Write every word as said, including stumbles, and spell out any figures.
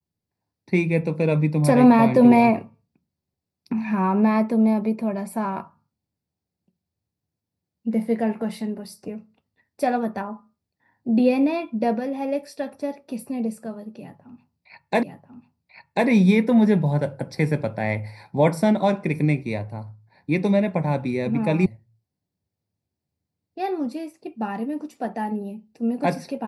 ठीक है, तो फिर अभी तुम्हारा चलो एक मैं पॉइंट हुआ। तुम्हें, हाँ मैं तुम्हें अभी थोड़ा सा डिफिकल्ट क्वेश्चन पूछती हूँ। चलो बताओ, डीएनए डबल हेलिक्स स्ट्रक्चर किसने डिस्कवर किया था? अरे किया था। अरे ये तो मुझे बहुत अच्छे से पता है, वॉटसन और क्रिक ने किया था। ये तो मैंने पढ़ा भी है, अभी कल ही। हाँ यार, मुझे इसके बारे में कुछ पता नहीं है, तुम्हें कुछ अच्छा, इसके